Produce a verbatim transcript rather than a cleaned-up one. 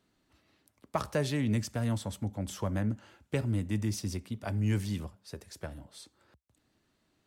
Partager une expérience en se moquant de soi-même permet d'aider ses équipes à mieux vivre cette expérience.